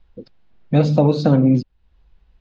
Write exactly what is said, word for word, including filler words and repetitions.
يا اسطى بص انا من